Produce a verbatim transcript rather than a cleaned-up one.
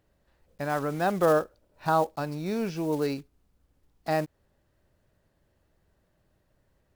And I remember how unusually and